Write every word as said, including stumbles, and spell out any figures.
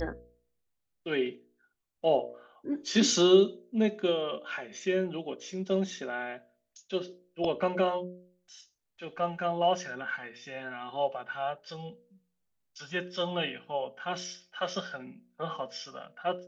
对，哦，其实那个海鲜如果清蒸起来，就是如果刚刚就刚刚捞起来的海鲜，然后把它蒸，直接蒸了以后，它是它是很很好吃的，它